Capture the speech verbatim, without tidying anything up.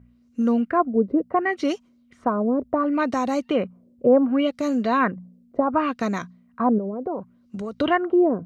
ᱱᱚᱝᱠᱟ ᱵᱩᱡᱷᱟᱹᱜ ᱠᱟᱱᱟ ᱡᱮ ᱥᱟᱶᱟᱨ ᱛᱟᱞᱢᱟ ᱫᱟᱨᱟᱭᱛᱮ ᱮᱢ ᱦᱩᱭ ᱟᱠᱟᱱ ᱨᱟᱱ ᱪᱟᱵᱟ ᱟᱠᱟᱱᱟ ᱟᱨ ᱱᱚᱶᱟ ᱫᱚ ᱵᱚᱛᱚᱨᱟᱱ ᱜᱮᱭᱟ ᱾